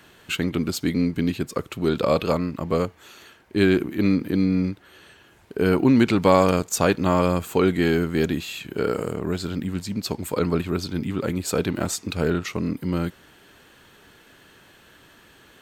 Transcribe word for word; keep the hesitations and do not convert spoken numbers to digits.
geschenkt und deswegen bin ich jetzt aktuell da dran, aber in, in äh, unmittelbarer, zeitnaher Folge werde ich äh, Resident Evil sieben zocken, vor allem, weil ich Resident Evil eigentlich seit dem ersten Teil schon immer